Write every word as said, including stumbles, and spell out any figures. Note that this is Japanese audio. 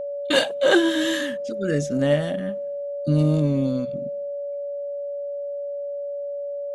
そうですね。うーん。